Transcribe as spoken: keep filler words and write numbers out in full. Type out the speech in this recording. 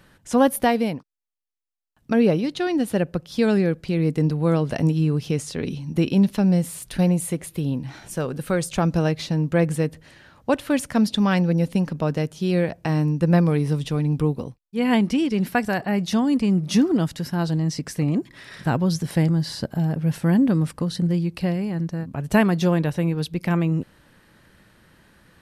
So let's dive in. Maria, you joined us at a peculiar period in the world and E U history, the infamous twenty sixteen. So the first Trump election, Brexit. What first comes to mind when you think about that year and the memories of joining Bruegel? Yeah, indeed. In fact, I, I joined in June of two thousand sixteen. That was the famous uh, referendum, of course, in the U K. And uh, by the time I joined, I think it was becoming